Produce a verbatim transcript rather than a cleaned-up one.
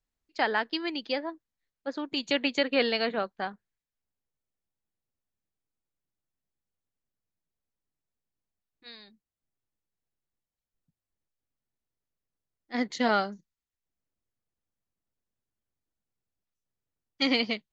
चालाकी में नहीं किया था, बस वो टीचर टीचर खेलने का शौक था। हम्म। अच्छा।